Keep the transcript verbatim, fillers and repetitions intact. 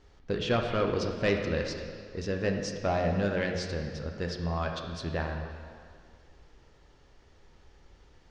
That Joffre was a fatalist is evinced by another instance of this march in Sudan.